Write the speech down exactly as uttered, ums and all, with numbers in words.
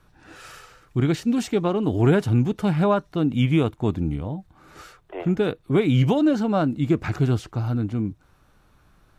우리가 신도시 개발은 오래전부터 해왔던 일이었거든요. 그런데 네. 왜 이번에서만 이게 밝혀졌을까 하는 좀